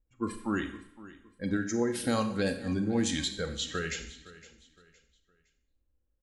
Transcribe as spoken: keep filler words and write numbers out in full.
were free, and their joy found vent in the noisiest demonstrations.